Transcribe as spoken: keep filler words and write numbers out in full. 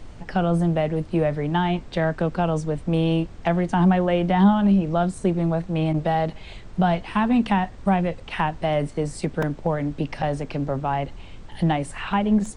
Cuddles in bed with you every night. Jericho cuddles with me every time I lay down. He loves sleeping with me in bed. But having cat private cat beds is super important because it can provide a nice hiding space.